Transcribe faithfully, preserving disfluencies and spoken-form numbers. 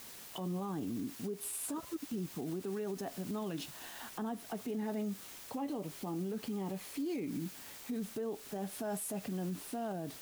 online with some people with a real depth of knowledge. And I've, I've been having quite a lot of fun looking at a few who've built their first, second and third